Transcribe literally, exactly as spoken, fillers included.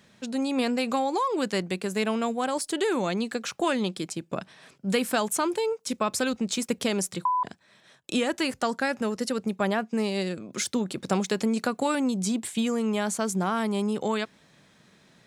между ними, and they go along with it because they don't know what else to do. Они как школьники, типа. They felt something, типа абсолютно чисто chemistry хуйня. И это их толкает на вот эти вот непонятные штуки, потому что это никакое не deep feeling, не осознание, не ой,